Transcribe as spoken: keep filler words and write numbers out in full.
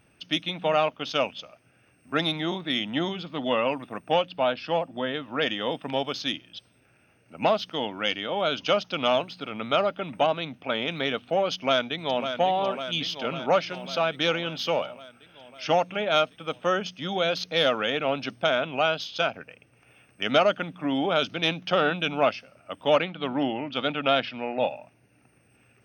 Speaking for Alka-Seltzer, bringing you the news of the world with reports by shortwave radio from overseas. The Moscow radio has just announced that an American bombing plane made a forced landing on landing far landing eastern Russian Siberian soil, shortly after the first U S air raid on Japan last Saturday. The American crew has been interned in Russia, according to the rules of international law.